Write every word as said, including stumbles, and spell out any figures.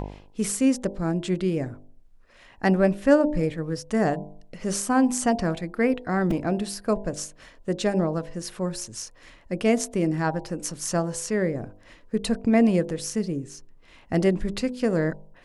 he seized upon Judea. And when Philopator was dead, his son sent out a great army under Scopas, the general of his forces, against the inhabitants of Celesyria, who took many of their cities, and in particular